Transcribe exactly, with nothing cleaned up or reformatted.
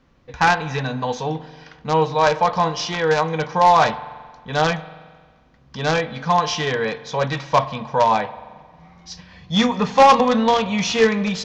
panties in a nozzle, and I was like, if I can't shear it, I'm gonna cry, you know? You know, you can't shear it, so I did fucking cry. You, the farmer wouldn't like you shearing these